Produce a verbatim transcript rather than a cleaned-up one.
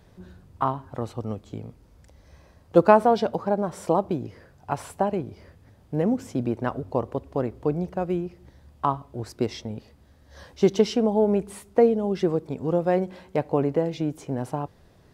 a rozhodnutím. Dokázal, že ochrana slabých a starých nemusí být na úkor podpory podnikavých a úspěšných. Že Češi mohou mít stejnou životní úroveň jako lidé žijící na západě.